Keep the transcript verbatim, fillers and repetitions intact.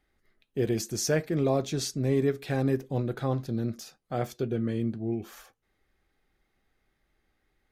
It is the second largest native canid on the continent, after the maned wolf.